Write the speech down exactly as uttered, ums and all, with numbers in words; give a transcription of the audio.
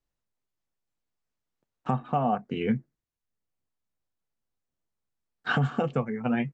はっはーっていう。はっはーとは言わない。